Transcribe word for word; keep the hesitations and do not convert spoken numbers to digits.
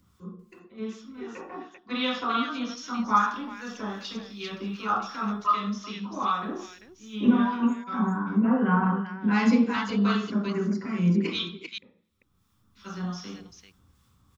Isso mesmo. Guria, falando nisso, são quatro e dezessete aqui. Eu tenho que ir lá buscar meu pequeno cinco horas. E... Nossa, vai lá. Vai ajeitar depois pra poder buscar ele. Fazer não sei, não sei.